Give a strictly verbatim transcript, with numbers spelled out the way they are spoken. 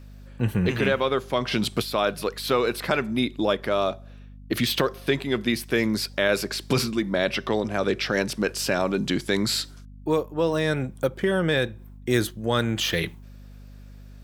Mm-hmm. It could have other functions besides like, so it's kind of neat. Like, uh, if you start thinking of these things as explicitly magical and how they transmit sound and do things. Well, well, and a pyramid is one shape.